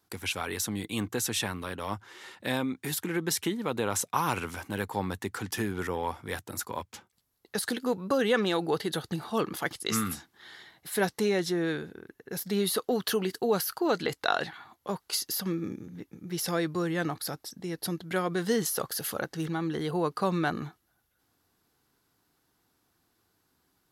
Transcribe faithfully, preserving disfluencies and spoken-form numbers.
för Sverige som ju inte är så kända idag. Hur skulle du beskriva deras arv när det kommer till kultur och vetenskap? Jag skulle gå, börja med att gå till Drottningholm faktiskt. Mm. För att det är ju, alltså det är ju så otroligt åskådligt där. Och som vi sa i början också, att det är ett sånt bra bevis också för att vill man bli ihågkommen